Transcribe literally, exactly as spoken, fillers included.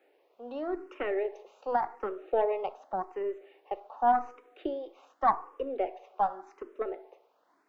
New tariffs slapped on foreign exporters have caused key stock index funds to plummet.